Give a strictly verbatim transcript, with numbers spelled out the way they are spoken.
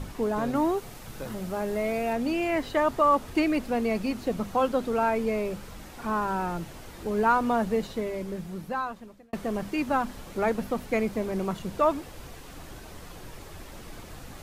כולנו, אבל אני אשאר פה אופטימית ואני אגיד שבכל זאת אולי העולם הזה שמבוזר, שנותן אלטרנטיבה, אולי בסוף כן ייתן ממנו משהו טוב.